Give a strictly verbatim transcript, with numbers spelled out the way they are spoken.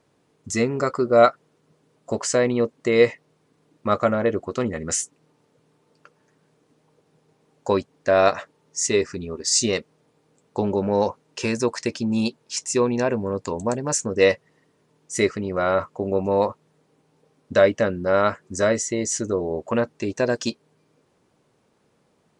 全額が国債によって賄われることになります。こういった政府による支援、今後も継続的に必要になるものと思われますので、政府には今後も大胆な財政出動を行っていただき、